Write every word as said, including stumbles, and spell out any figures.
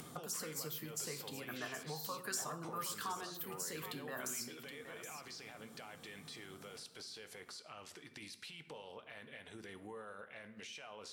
opposites of food safety in a minute. We'll focus on the most common food safety myths. Really, obviously haven't dived into the specifics of th- these people and, and who they were, and Michelle is